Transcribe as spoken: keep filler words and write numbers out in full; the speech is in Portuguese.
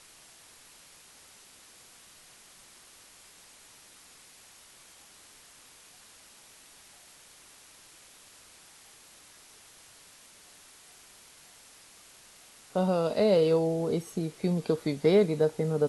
Aham, é, eu, esse filme que eu fui ver ali da Fernanda